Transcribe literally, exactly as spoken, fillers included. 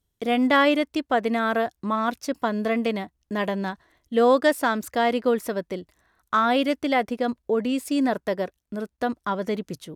രണ്ടായിരത്തിപതിനാറ് March പന്ത്രണ്ടിന് നടന്ന ലോക സാംസ്കാരികോത്സവത്തിൽ ആയിരത്തിലധികം ഒഡീസി നർത്തകർ നൃത്തം അവതരിപ്പിച്ചു.